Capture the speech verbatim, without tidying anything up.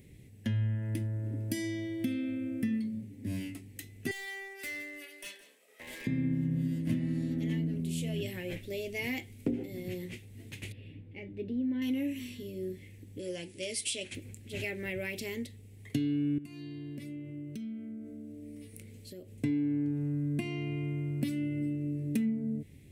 Play that uh, at the D minor. You do like this. Check check out my right hand. So